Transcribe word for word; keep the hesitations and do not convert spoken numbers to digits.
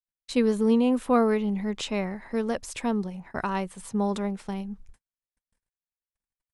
She was leaning forward in her chair, her lips trembling, her eyes a smoldering flame.